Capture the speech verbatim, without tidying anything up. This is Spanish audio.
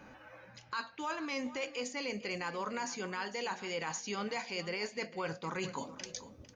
Actualmente es el entrenador nacional de la Federación de Ajedrez de Puerto Rico.